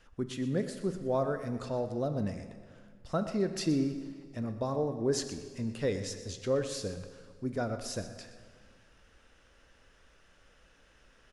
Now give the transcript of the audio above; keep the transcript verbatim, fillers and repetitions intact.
which you mixed with water and called lemonade, plenty of tea, and a bottle of whiskey, in case, as George said, we got upset.